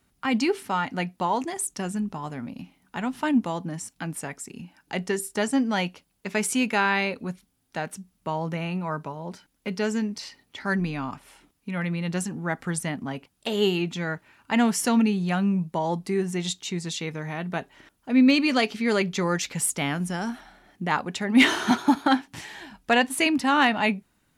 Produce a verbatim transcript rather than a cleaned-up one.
I do find, like, baldness doesn't bother me. I don't find baldness unsexy. It just doesn't, like, if I see a guy with that's balding or bald, it doesn't turn me off. You know what I mean? It doesn't represent, like, age or, I know so many young bald dudes, they just choose to shave their head. But, I mean, maybe, like, if you're, like, George Costanza, that would turn me off. But at the same time, I